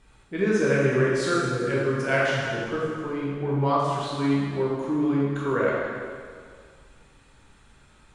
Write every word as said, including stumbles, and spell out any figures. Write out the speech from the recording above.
It is at any rate certain that Edward's actions were perfectly, or monstrously, or cruelly correct.